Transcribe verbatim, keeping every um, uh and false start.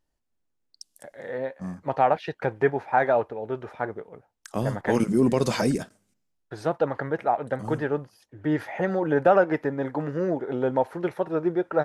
آآ اه ما تعرفش تكدّبه في حاجة أو تبقى ضده في حاجة بيقولها. لمّا اه هو اللي كان بيقوله برضه حقيقة. بالضبط، لمّا كان بيطلع قدّام اه كودي رودز بيفحمه لدرجة إن الجمهور اللي المفروض الفترة دي بيكره